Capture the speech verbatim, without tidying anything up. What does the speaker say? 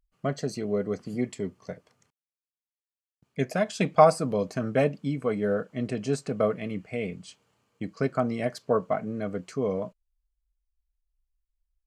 much as you would with a YouTube clip. It's actually possible to embed eVoyeur into just about any page. You click on the export button of a tool